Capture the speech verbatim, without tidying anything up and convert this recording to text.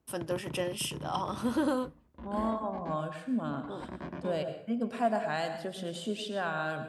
分都是真实的啊。哦，是吗？嗯对，那个拍的还就是叙事啊，